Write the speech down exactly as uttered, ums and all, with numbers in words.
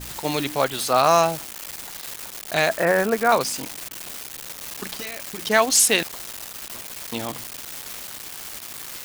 como ele pode usar. É, é legal, assim. Porque, porque é o ser.